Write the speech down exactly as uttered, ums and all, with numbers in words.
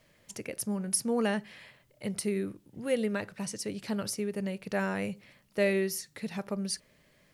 It gets smaller and smaller into really microplastics that you cannot see with the naked eye. Those could have problems.